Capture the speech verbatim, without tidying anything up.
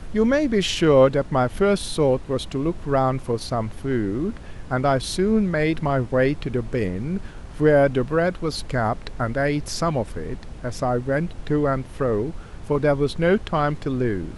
You may be sure that my first thought was to look round for some food, and I soon made my way to the bin, where the bread was kept, and ate some of it as I went to and fro, for there was no time to lose.